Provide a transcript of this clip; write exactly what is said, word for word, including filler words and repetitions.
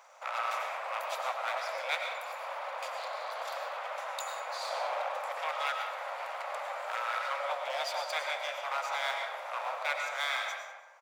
हम लोग यह सोचे हैं कि थोड़ा सा होकर